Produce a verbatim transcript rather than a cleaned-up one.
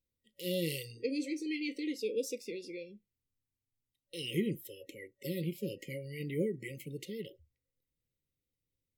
And it was WrestleMania thirty, so it was six years ago. Oh, he didn't fall apart then. He fell apart when Randy Orton beat him for the title.